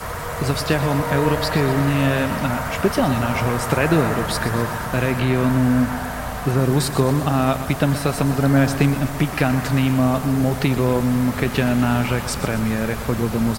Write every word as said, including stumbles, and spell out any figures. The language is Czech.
So vzťahom Európskej únie a špeciálne nášho stredoeurópskeho regiónu s Ruskom a pýtam sa samozrejme aj s tým pikantným motívom, keď náš ex-premiér chodil do Moskvy